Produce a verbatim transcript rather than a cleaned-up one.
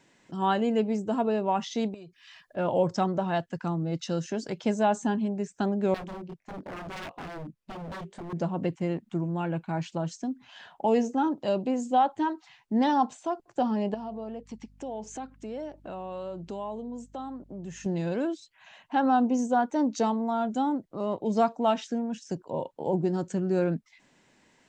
Hâliyle biz daha böyle vahşi bir, eee, ortamda hayatta kalmaya çalışıyoruz. E, keza sen Hindistan'ı gördün, gittin orada, eee, bin bir türlü daha beter durumlarla karşılaştın. O yüzden, eee, biz zaten ne yapsak da, hani, daha böyle tetikte olsak diye, eee, doğalımızdan düşünüyoruz. Hemen biz zaten camlardan, eee, uzaklaştırmıştık o o gün hatırlıyorum.